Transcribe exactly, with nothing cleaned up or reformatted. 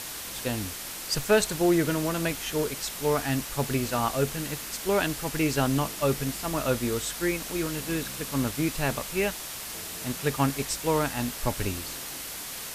game. So first of all, you're going to want to make sure Explorer and Properties are open. If Explorer and Properties are not open somewhere over your screen, all you want to do is click on the View tab up here and click on Explorer and Properties.